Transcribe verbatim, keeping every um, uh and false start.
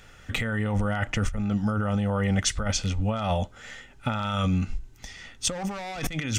carryover actor from the Murder on the Orient Express as well. Um, so overall, I think it is